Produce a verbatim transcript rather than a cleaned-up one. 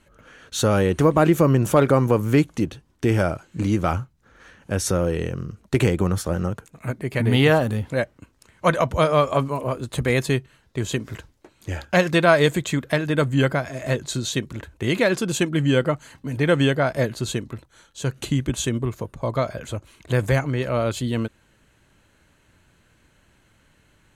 Så øh, det var bare lige for at minde folk om, hvor vigtigt det her lige var. Altså, øh, det kan jeg ikke understrege nok. Det kan det Mere ikke. af det. Ja. Og, og, og, og, og, og tilbage til, det er jo simpelt. Ja. Alt det, der er effektivt, alt det, der virker, er altid simpelt. Det er ikke altid, det simple virker, men det, der virker, er altid simpelt. Så keep it simple for pokker, altså. Lad være med at sige, jamen,